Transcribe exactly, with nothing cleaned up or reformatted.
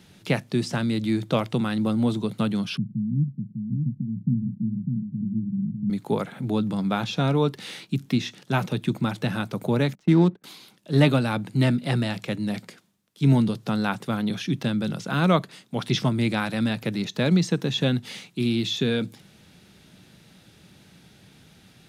kettő számjegyű tartományban mozgott nagyon sok, mikor boltban vásárolt. Itt is láthatjuk már tehát a korrekciót, legalább nem emelkednek kimondottan látványos ütemben az árak, most is van még áremelkedés természetesen, és